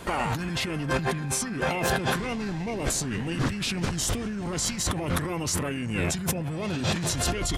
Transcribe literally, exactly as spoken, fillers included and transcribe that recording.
Галичане нам клинцы, автокраны молодцы. Мы пишем историю российского краностроения. Телефон в Иванове тридцать пять